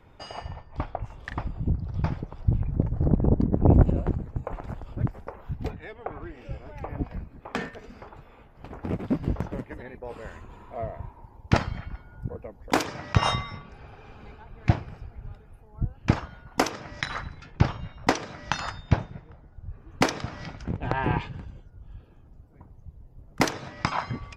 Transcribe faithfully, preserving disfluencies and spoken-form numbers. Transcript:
I have a marine, but I can't. Don't give me any ball bearing. All right. Or dump truck. Ah.